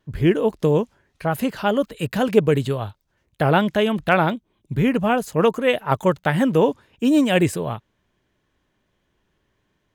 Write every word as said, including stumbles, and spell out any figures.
ᱵᱷᱤᱲ ᱚᱠᱛᱚ ᱴᱨᱟᱯᱷᱤᱠ ᱦᱟᱞᱚᱛ ᱮᱠᱟᱞ ᱜᱮ ᱵᱟᱹᱲᱤᱡᱚᱜᱼᱟ ᱾ ᱴᱟᱲᱟᱝ ᱛᱟᱭᱚᱢ ᱴᱟᱲᱟᱝ ᱵᱷᱤᱲᱼᱵᱷᱟᱲ ᱥᱚᱲᱚᱠ ᱨᱮ ᱟᱠᱚᱴ ᱛᱟᱦᱮᱱ ᱫᱚ ᱤᱧᱤᱧ ᱟᱹᱲᱤᱥᱚᱜᱼᱟ ᱾